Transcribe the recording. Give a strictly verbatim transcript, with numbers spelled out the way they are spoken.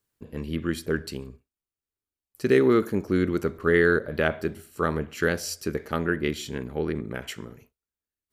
and Hebrews thirteen. Today we will conclude with a prayer adapted from Address to the Congregation in Holy Matrimony.